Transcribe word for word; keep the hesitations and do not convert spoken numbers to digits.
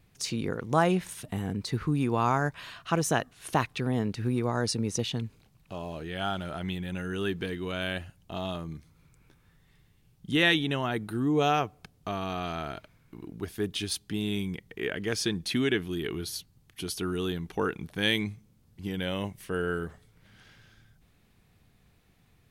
to your life and to who you are? How does that factor in to who you are as a musician? Oh, yeah. No, I mean, in a really big way. Um, yeah, you know, I grew up uh, with it just being, I guess intuitively, it was just a really important thing, you know, for